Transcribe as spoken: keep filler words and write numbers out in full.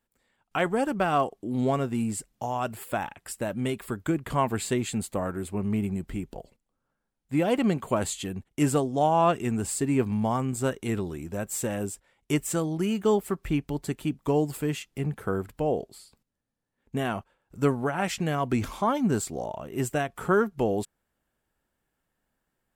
I read about one of these odd facts that make for good conversation starters when meeting new people. The item in question is a law in the city of Monza, Italy, that says it's illegal for people to keep goldfish in curved bowls. Now, the rationale behind this law is that curved bowls